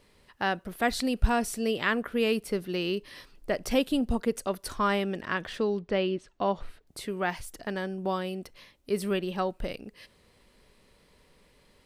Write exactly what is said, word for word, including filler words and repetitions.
uh, professionally, personally, and creatively, that taking pockets of time and actual days off to rest and unwind is really helping.